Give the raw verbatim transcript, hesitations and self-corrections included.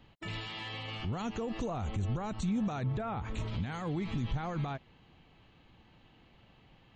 Rock O'Clock is brought to you by Doc, an hour weekly powered by